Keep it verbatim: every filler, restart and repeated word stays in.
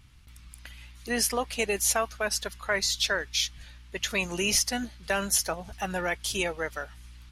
It is located south-west of Christchurch, between Leiston, Dunstall and the Rakaia River.